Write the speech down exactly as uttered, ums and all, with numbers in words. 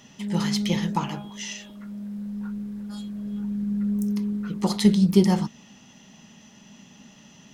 Tu peux respirer par la bouche. Et pour te guider davantage,